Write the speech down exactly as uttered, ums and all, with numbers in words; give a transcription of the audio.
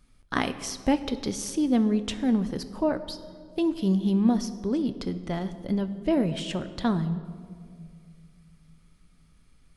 I expected to see them return with his corpse, thinking he must bleed to death in a very short time.